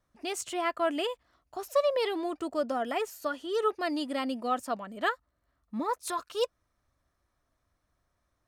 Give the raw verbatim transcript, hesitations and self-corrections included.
Fitness ट्र्याकरले कसरी मेरो मुटुको दरलाई सही रूपमा निगरानी गर्छ भनेर म चकित छु।